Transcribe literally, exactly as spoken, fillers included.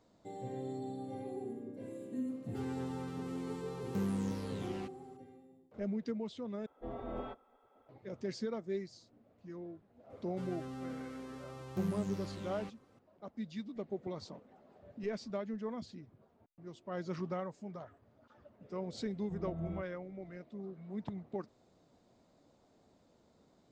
É muito emocionante. É a terceira vez que eu tomo é, comando da cidade a pedido da população. E é a cidade onde eu nasci. Meus pais ajudaram a fundar. Então, sem dúvida alguma, é um momento muito importante.